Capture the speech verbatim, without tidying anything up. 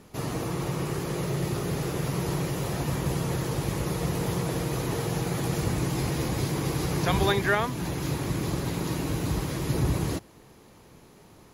Tumbling drum.